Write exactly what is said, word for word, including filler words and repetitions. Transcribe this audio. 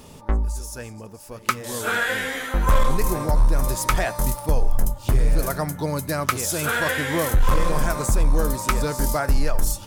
It's the same motherfucking road. Yeah. Nigga walked down this path before. Yeah. Feel like I'm going down the yeah. same fucking road. Yeah. Don't have the same worries yeah. as everybody else.